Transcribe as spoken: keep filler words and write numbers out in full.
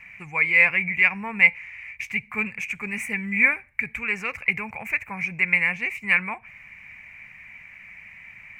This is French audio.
On se voyait régulièrement, mais je, t'ai con- je te connaissais mieux que tous les autres. Et donc, en fait, quand je déménageais, finalement,